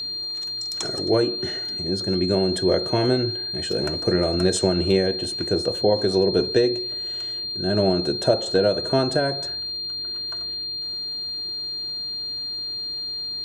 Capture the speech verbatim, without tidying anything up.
Our white is going to be going to our common. Actually, I'm going to put it on this one here just because the fork is a little bit big and I don't want it to touch that other contact.